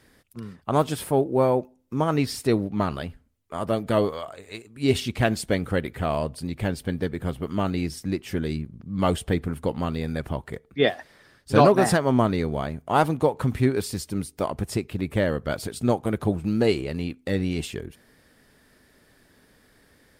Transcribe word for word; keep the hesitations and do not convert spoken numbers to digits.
Mm. And I just thought, well, money's still money. I don't go, yes, you can spend credit cards and you can spend debit cards, but money is literally, most people have got money in their pocket. Yeah. So not I'm not going to take my money away. I haven't got computer systems that I particularly care about, so it's not going to cause me any any issues.